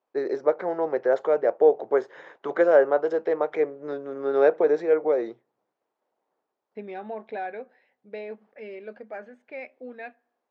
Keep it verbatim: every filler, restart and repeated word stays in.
e es bacano uno meter las cosas de a poco, pues, tú que sabes más de ese tema, que no no no me puedes decir algo ahí. Sí, mi amor, claro. Ve, eh, lo que pasa es que una